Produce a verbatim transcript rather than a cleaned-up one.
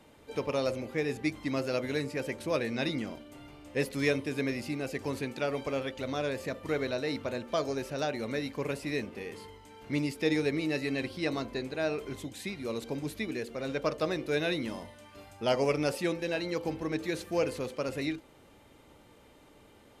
Para las mujeres víctimas de la violencia sexual en Nariño. Estudiantes de medicina se concentraron para reclamar que se apruebe la ley para el pago de salario a médicos residentes. Ministerio de Minas y Energía mantendrá el subsidio a los combustibles para el departamento de Nariño. La gobernación de Nariño comprometió esfuerzos para seguir